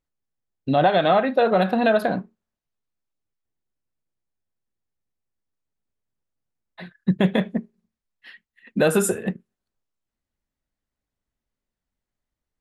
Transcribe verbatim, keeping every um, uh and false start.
¿No la ganó ahorita con esta generación? No sé si-